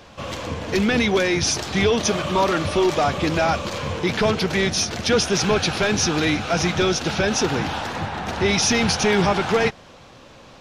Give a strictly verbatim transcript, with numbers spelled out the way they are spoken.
In many ways, the ultimate modern fullback in that he contributes just as much offensively as he does defensively. He seems to have a great